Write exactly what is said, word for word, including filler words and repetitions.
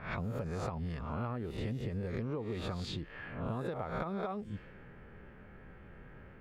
糖粉在上面啊，让它有甜甜的跟肉桂香气，然后再把刚刚